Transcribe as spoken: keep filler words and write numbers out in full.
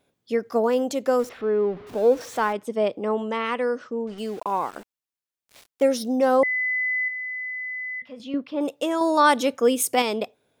You're going to go through both sides of it no matter who you are. There's no... Because you can illogically spend